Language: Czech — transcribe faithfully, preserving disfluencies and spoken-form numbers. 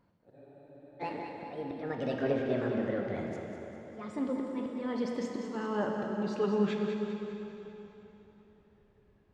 Jít doma kdekoliv, kde mám dobrou práci. Já jsem vůbec nevěděla, že jste studoval průmyslovou školu.